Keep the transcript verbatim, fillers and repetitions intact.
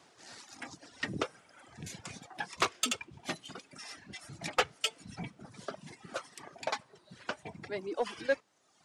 Ik weet niet of het lukt.